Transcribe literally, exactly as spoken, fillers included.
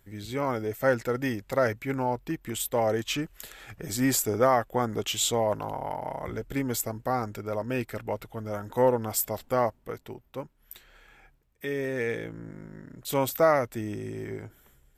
divisione dei file tre D tra i più noti, più storici, esiste da quando ci sono le prime stampanti della MakerBot, quando era ancora una startup e tutto, e sono stati